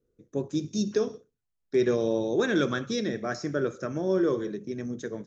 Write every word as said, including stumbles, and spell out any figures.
poquitito, pero bueno, lo mantiene, va siempre al oftalmólogo, que le tiene mucha confianza.